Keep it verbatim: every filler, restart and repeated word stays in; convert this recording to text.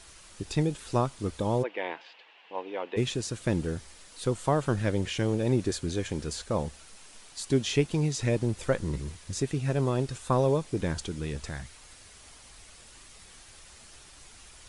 The timid flock looked all aghast, while the audacious offender, so far from having shown any disposition to skulk, stood shaking his head and threatening, as if he had a mind to follow up the dastardly attack.